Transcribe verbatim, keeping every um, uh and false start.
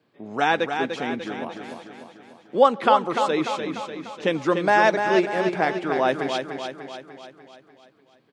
radically, radically change your life. life. One conversation, One conversation can dramatically impact your life.